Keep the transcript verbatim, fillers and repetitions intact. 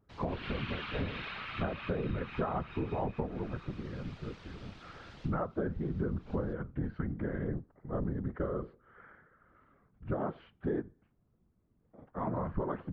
Ultimately, that famous shot was also rumored to be him this season. Not that he didn't play a decent game. I mean, because Josh did, I don't know, I feel like he